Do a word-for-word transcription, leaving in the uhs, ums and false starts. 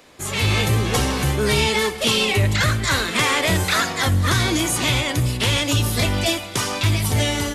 Little Peter uh-uh, had an uh upon his hand, and he flicked it and it flew.